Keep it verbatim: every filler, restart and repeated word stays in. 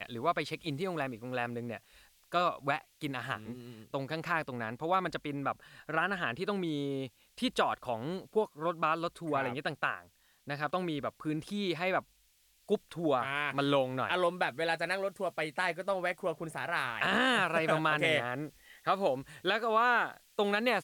หรือว่าไปเช็คอินที่โรงแรมอีกโรงแรมนึงเนี่ยก็แวะกินอาหารตรงข้างๆตรงนั้นเพราะว่ามันจะเป็นแบบร้านอาหารที่ต้องมีที่จอดของพวกรถบัสรถทัวร์อะไรอย่างเงี้ยต่างๆนะครับต้องมีแบบพื้นที่ให้แบบกรุ๊ปทัวร์มันลงหน่อยอารมณ์แบบเวลาจะนั่งรถทัวร์ไปใต้ก็ต้องแวะครัวคุณสาหร่ายอ่าอะไรประมาณนั้นครับผมแล้วก็ว่าตรงนั้นเนี่ย